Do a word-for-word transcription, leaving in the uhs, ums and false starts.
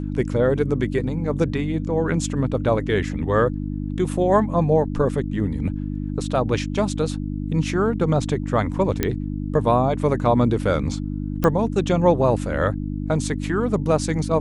declared in the beginning of the deed or instrument of delegation were, to form a more perfect union, establish justice, ensure domestic tranquility, provide for the common defense, promote the general welfare, and secure the blessings of